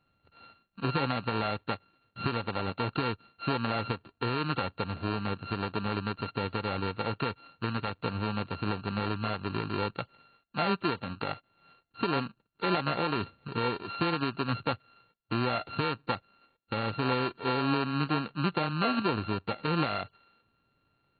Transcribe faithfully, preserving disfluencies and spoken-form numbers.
usein ajatellaan, että sillä tavalla, että okei, suomalaiset ei nyt ottanut huumeita silloin, kun ne oli metsästäjäkeräilijöitä. Okei, ei nyt ottanut huumeita silloin, kun ne oli maanviljelijöitä. Mä ei tietenkään. Silloin elämä oli selviytymistä ja se, että sillä ei ollut mitään mahdollisuutta elää